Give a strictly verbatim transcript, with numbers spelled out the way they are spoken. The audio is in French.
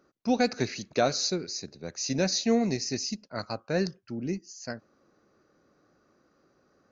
Pour être efficace, cette vaccination nécessite un rappel tous les cinq ans.